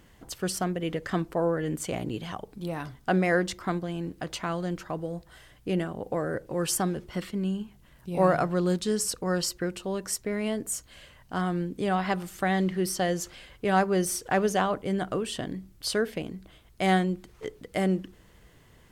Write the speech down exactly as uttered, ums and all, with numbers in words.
It's for somebody to come forward and say, I need help. Yeah. A marriage crumbling, a child in trouble, you know, or, or some epiphany, yeah. or a religious or a spiritual experience. Um, you know, I have a friend who says, you know, I was I was out in the ocean surfing, and and